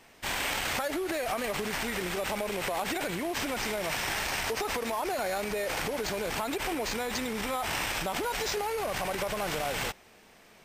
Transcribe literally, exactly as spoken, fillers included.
台風で雨が降り続いて水が溜まるのと明らかに様子が違います。おそらくこれも雨が止んで、どうでしょうね、さんじゅっぷんもしないうちに水がなくなってしまうような溜まり方なんじゃないでしょうか。